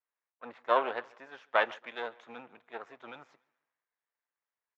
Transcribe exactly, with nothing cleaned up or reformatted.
Und ich glaube, du hättest diese beiden Spiele zumindest mit Guirassy zumindest